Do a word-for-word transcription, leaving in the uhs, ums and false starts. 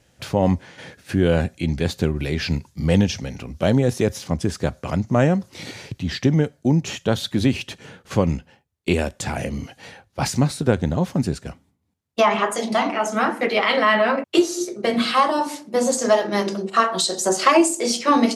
Plattform für Investor Relation Management. Und bei mir ist jetzt Franziska Brandmeier, die Stimme und das Gesicht von Airtime. Was machst du da genau, Franziska? Ja, herzlichen Dank erstmal für die Einladung. Ich bin Head of Business Development und Partnerships. Das heißt, ich kümmere mich